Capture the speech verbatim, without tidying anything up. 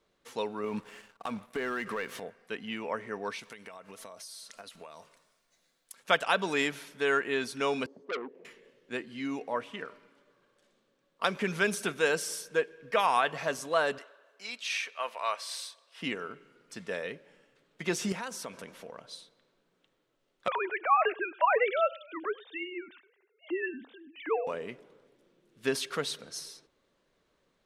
Flow room. I'm very grateful that you are here worshiping God with us as well. In fact, I believe there is no mistake that you are here. I'm convinced of this, that God has led each of us here today because he has something for us. I believe that God is inviting us to receive his joy this Christmas.